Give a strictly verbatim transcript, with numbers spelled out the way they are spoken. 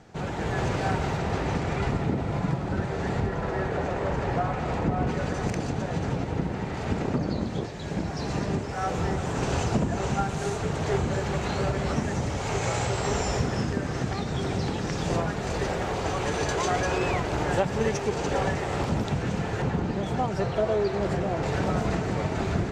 За хвиличку. Я сам за второй не знаю.